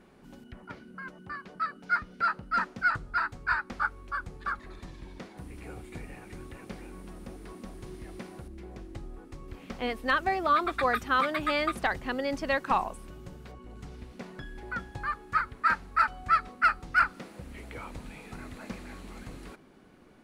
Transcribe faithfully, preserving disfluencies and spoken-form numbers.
And it's not very long before Tom and the hens start coming into their calls.